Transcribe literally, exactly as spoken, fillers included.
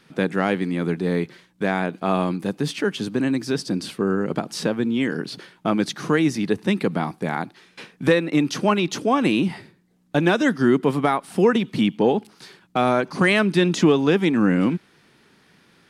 that driving the other day that um, that this church has been in existence for about seven years. Um, it's crazy to think about that. Then in twenty twenty, another group of about forty people uh, crammed into a living room